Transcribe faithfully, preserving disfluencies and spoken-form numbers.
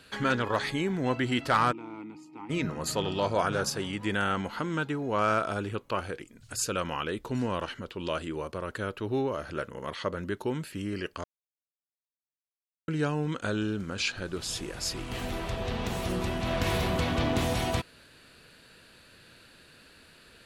الرحمن الرحيم، وبه تعالى نستعين، وصلى الله على سيدنا محمد وآله الطاهرين. السلام عليكم ورحمة الله وبركاته، أهلا ومرحبا بكم في لقاء اليوم المشهد السياسي.